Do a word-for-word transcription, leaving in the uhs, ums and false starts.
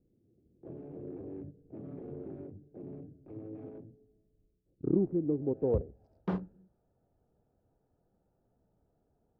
Rugen los motores.